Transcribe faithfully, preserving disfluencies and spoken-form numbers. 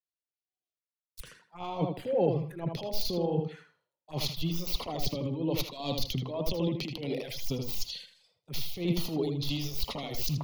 Uh, Paul, an apostle of Jesus Christ by the will of God, to God's holy people in Ephesus, the faithful in Jesus Christ.